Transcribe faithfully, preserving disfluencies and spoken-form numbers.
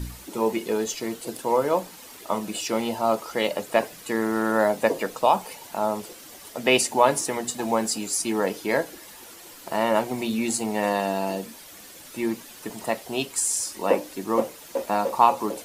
Adobe Illustrator tutorial. I'll be showing you how to create a vector a vector clock, um, a basic one similar to the ones you see right here. And I'm going to be using a few different techniques like the rot uh, copper